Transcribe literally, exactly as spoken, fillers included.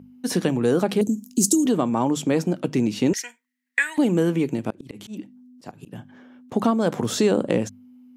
til Remouladeraketten. I studiet var Magnus Madsen og Dennis Jensen. Øvrige medvirkende var Ida Kiel. Tak, Ida. Programmet er produceret af